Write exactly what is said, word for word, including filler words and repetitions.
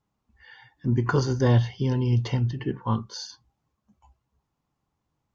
And because of that he only attempted it once.